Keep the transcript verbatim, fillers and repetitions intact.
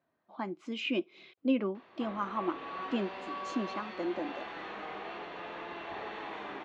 换资讯，例如电话号码、电子信箱等等的。